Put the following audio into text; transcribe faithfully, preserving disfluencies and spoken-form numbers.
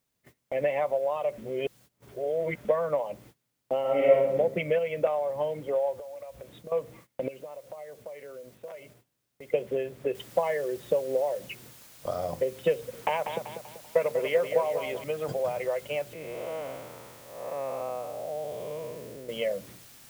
and they have a lot of oil we burn on. Uh, multi-million dollar homes are all going up in smoke, and there's not a firefighter in sight because the, this fire is so large. Wow. It's just absolutely incredible. The air quality is miserable out here. I can't see the air.